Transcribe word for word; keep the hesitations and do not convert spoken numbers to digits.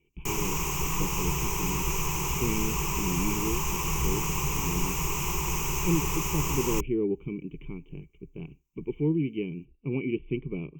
And it's possible that our hero will come into contact with that. But before we begin, I want you to think about